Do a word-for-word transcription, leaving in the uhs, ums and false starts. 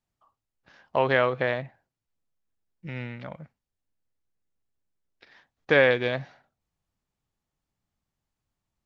OK OK，嗯，对对